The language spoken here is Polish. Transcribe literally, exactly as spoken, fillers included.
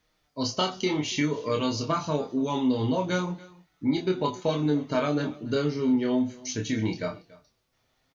Ostatkiem sił rozwahał ułomną nogę, niby potwornym taranem uderzył nią w przeciwnika.